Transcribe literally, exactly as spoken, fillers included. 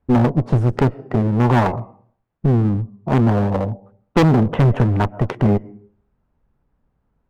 の位置づけっていうのが、うん、あの、どんどん顕著になってきて